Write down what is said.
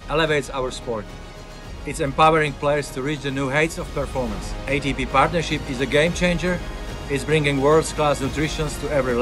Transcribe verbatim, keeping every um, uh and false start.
elevates our sport. It's empowering players to reach the new heights of performance. A T P partnership is a game changer. It's bringing world-class nutrition to every level.